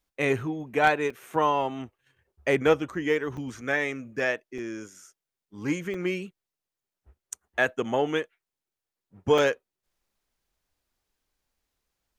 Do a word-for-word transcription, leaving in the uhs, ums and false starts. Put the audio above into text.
and who got it from another creator whose name that is leaving me at the moment. But